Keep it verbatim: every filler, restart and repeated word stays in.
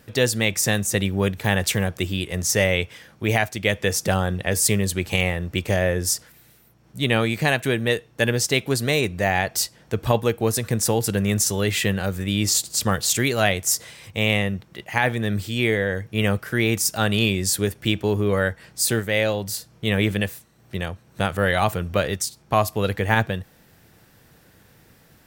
It does make sense that he would kind of turn up the heat and say, we have to get this done as soon as we can, because, you know, you kind of have to admit that a mistake was made, that the public wasn't consulted in the installation of these smart streetlights, and having them here, you know, creates unease with people who are surveilled, you know, even if, you know, not very often, but it's possible that it could happen.